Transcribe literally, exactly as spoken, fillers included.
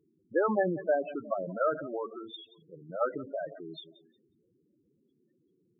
They're manufactured by American workers in American factories.